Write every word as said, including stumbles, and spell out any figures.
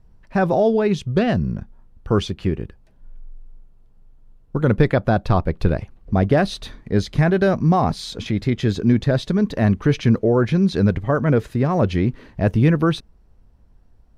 have always been persecuted? We're going to pick up that topic today. My guest is Candida Moss. She teaches New Testament and Christian origins in the Department of Theology at the University